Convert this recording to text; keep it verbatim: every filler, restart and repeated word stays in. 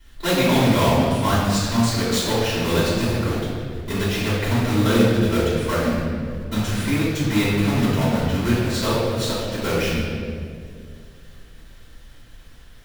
Claiming on guard would find this task of expulsion the less difficult, in that she had come to loathe the devoted frame, and to feel it to be incumbent on her to rid herself of such devotion.